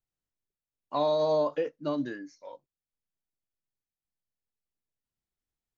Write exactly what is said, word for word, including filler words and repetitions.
ああ、え、なんでですか？